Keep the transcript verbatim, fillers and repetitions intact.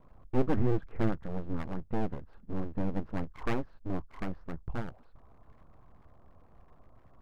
Abraham's character was not like David's, nor David's like Christ's, nor Christ like Paul's.